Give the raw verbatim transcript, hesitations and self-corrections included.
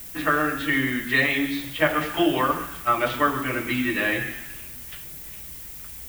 Turn to James chapter four. Um, that's where we're going to be today.